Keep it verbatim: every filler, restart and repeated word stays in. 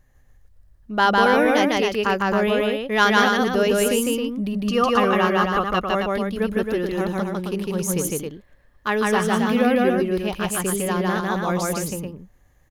বাবৰৰ নাতিয়েক আকবৰে ৰাণা উদয় সিং দ্বিতীয় আৰু ৰাণা প্ৰতাপৰ তীব্ৰ প্ৰতিৰোধৰ সন্মুখীন হৈছিল, আৰু জাহাংগীৰৰ বিৰুদ্ধে আছিল ৰাণা অমৰ সিং।